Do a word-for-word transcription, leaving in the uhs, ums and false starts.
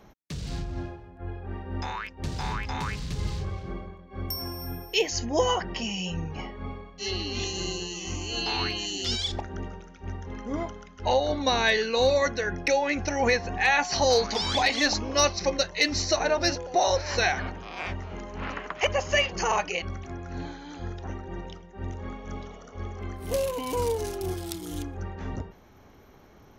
It's walking! Oh my lord, they're going through his asshole to bite his nuts from the inside of his ballsack! Hit the safe target!